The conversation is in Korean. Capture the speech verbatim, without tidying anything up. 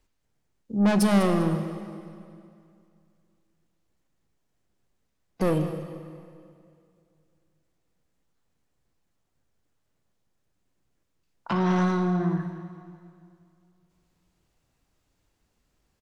맞아요. 네. 아,